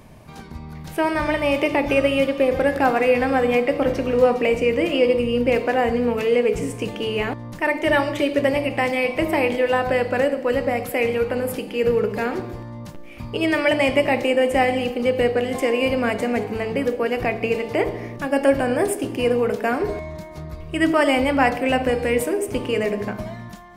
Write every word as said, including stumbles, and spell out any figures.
So നമ്മൾ നേരത്തെ cut ചെയ്ത ഈ ഒരു പേപ്പർ കവർ ചെയ്യണം. അതിനായിട്ട് കുറച്ച് ഗ്ലൂ അപ്ലൈ ചെയ്ത് ഈ ഒരു ഗ്രീൻ പേപ്പർ അതിന് മുകളിൽ വെച്ച് സ്റ്റിക്ക് ചെയ്യാം. കറക്റ്റ് റൗണ്ട് ഷേപ്പിൽ തന്നെ കിട്ടാനായിട്ട് സൈഡിലുള്ള ആ പേപ്പർ ഇതുപോലെ ബാക്ക് സൈഡിലോട്ടൊന്ന് സ്റ്റിക്ക് ചെയ്ത് കൊടുക്കാം. ഇനി നമ്മൾ നേരത്തെ കട്ട് ചെയ്ത് വെച്ച ആ ലീഫിൻ്റെ പേപ്പറിൽ ചെറിയൊരു മാറ്റം പറ്റുന്നുണ്ട്. ഇതുപോലെ കട്ട് ചെയ്തിട്ട് അകത്തോട്ടൊന്ന് സ്റ്റിക്ക് ചെയ്ത് കൊടുക്കാം. ഇതുപോലെ തന്നെ ബാക്കിയുള്ള പേപ്പേഴ്സും സ്റ്റിക്ക് ചെയ്തെടുക്കാം.